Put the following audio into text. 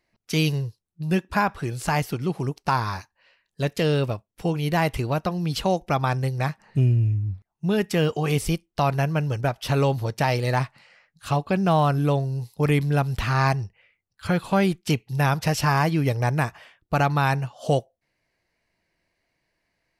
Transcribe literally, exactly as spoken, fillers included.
จริงนึกภาพผืนทรายสุดลูกหูลูกตาแล้วเจอแบบพวกนี้ได้ถือว่าต้องมีโชคประมาณนึงนะอืมเมื่อเจอโอเอซิสตอนนั้นมันเหมือนแบบชโลมหัวใจเลยนะเขาก็นอนลงริมลำธารค่อยๆจิบน้ำช้าๆอยู่อย่างนั้นน่ะประมาณหก